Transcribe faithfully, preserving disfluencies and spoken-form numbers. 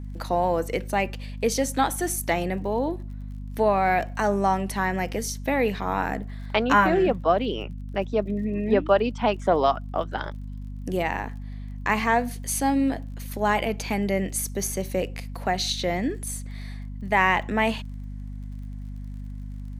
cause. It's like, it's just not sustainable for a long time. Like, it's very hard. And you feel um, your body. Like, your mm-hmm. your body takes a lot of that. Yeah. I have some flight attendant specific questions that my